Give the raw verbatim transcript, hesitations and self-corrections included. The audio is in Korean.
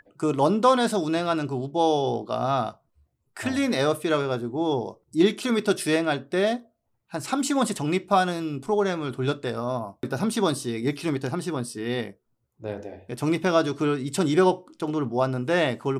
그 런던에서 운행하는 그 우버가 클린 에어피라고 해가지고 일 킬로미터 주행할 때 한 삼십 원씩 적립하는 프로그램을 돌렸대요. 일단 삼십 원씩, 일 킬로미터에 삼십 원씩. 네네. 적립해가지고 그 이천이백억 정도를 모았는데 그걸로